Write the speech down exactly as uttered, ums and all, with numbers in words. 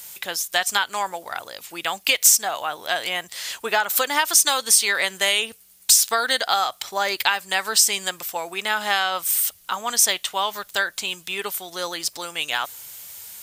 because that's not normal where I live. We don't get snow. I, uh, and we got a foot and a half of snow this year, and they spurted up like I've never seen them before. We now have, I want to say twelve or thirteen beautiful lilies blooming out.